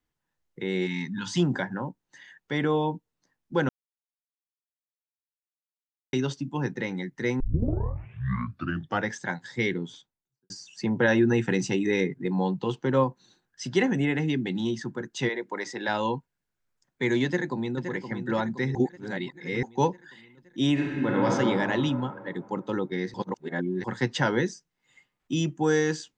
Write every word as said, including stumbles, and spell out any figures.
eh, los incas, ¿no? Pero, bueno, hay dos tipos de tren, el tren y el tren para extranjeros. Siempre hay una diferencia ahí de, de montos, pero si quieres venir eres bienvenida y súper chévere por ese lado. Pero yo te recomiendo, por ejemplo, antes de ir, bueno, vas a llegar a Lima, al aeropuerto, lo que es Jorge Chávez, y pues